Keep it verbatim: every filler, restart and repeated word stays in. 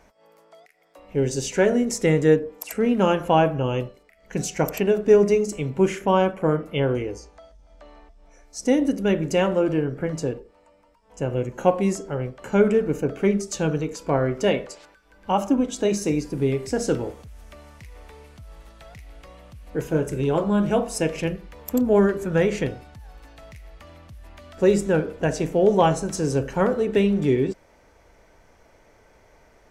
Here is Australian Standard three nine five nine, Construction of Buildings in Bushfire-Prone Areas. Standards may be downloaded and printed. Downloaded copies are encoded with a predetermined expiry date, after which they cease to be accessible. Refer to the online help section for more information. Please note that if all licenses are currently being used,